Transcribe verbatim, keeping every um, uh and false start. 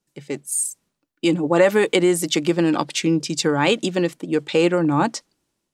if it's, you know, whatever it is that you're given an opportunity to write, even if you're paid or not,